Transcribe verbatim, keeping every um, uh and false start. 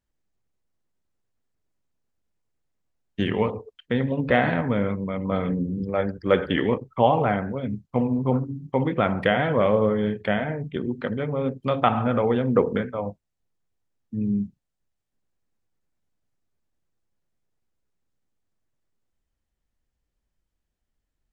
Chịu á. Cái món cá mà mà mà là là chịu á, khó làm quá. Không không không biết làm cá, và ơi cá kiểu cảm giác nó nó tanh, nó đâu có dám đụng đến đâu. Ừ.